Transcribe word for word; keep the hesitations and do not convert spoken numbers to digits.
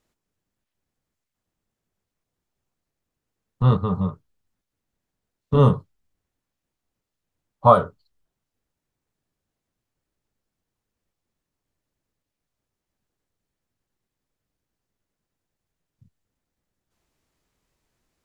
うん、うん、うん。うん。はい。